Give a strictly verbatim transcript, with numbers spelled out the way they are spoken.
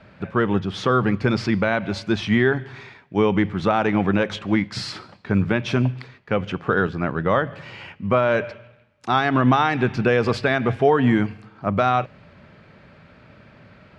The privilege of serving Tennessee Baptist this year. We'll be presiding over next week's convention. Covet your prayers in that regard. But I am reminded today as I stand before you about